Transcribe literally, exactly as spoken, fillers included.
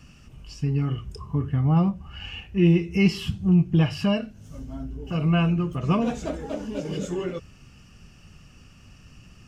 señor Jorge Amado. Eh, es un placer, Fernando, Fernando perdón.